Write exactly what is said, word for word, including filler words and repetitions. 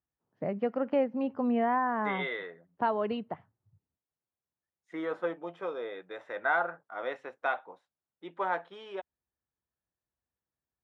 O sea, yo creo que es mi comida Sí. favorita. Sí, yo soy mucho de de cenar, a veces tacos. Y, pues, aquí